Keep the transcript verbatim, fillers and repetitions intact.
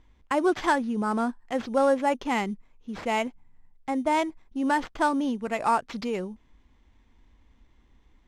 "I will tell you, mamma, as well as I can," he said, "and then you must tell me what I ought to do."